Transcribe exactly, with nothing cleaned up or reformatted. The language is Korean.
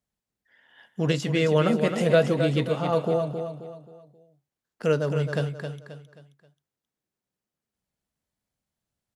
우리 집이 워낙에 대가족이기도 하고 그러다 보니까